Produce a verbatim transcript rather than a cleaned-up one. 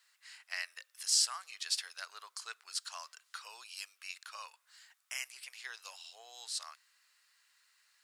And the song you just heard, that little clip, was called Ko Yimby Ko. And you can hear the whole song.